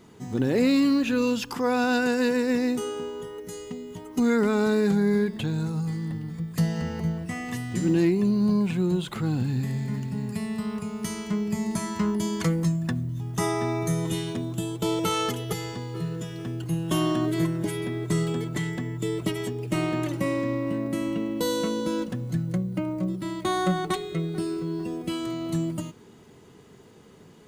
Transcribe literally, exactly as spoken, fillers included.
When angels cry, where I heard tell, even angels cry.